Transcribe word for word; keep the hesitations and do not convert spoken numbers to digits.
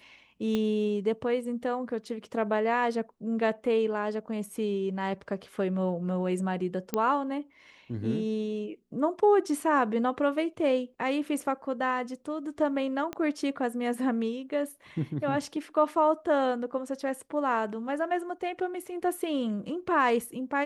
E depois, então, que eu tive que trabalhar, já engatei lá, já conheci na época que foi meu, meu ex-marido atual, né? Uhum. E não pude, sabe? Não aproveitei. Aí fiz faculdade, tudo também não curti com as minhas amigas. Eu acho que ficou faltando, como se eu tivesse pulado. Mas ao mesmo tempo eu me sinto assim, em paz, em paz